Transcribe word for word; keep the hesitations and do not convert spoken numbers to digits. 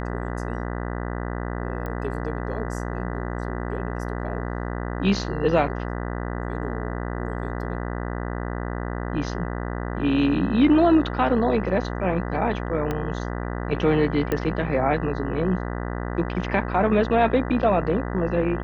tweets aí. É, teve o Dumb Dogs, né? No, se não me engano, eles tocaram. Isso, no, exato. Foi no, no evento, né? Isso. E, e não é muito caro não o ingresso pra entrar, tipo, é uns em torno de sessenta reais mais ou menos. E o que fica caro mesmo é a bebida lá dentro, mas aí